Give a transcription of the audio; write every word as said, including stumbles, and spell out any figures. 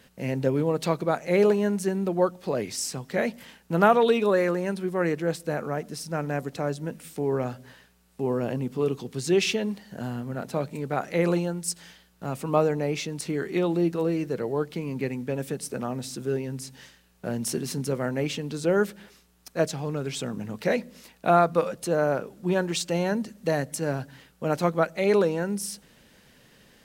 And uh, we want to talk about aliens in the workplace, okay? Now, not illegal aliens. We've already addressed that, right? This is not an advertisement for uh, for uh, any political position. Uh, we're not talking about aliens uh, from other nations here illegally that are working and getting benefits that honest civilians uh, and citizens of our nation deserve. That's a whole nother sermon, okay? Uh, but uh, we understand that uh, when I talk about aliens,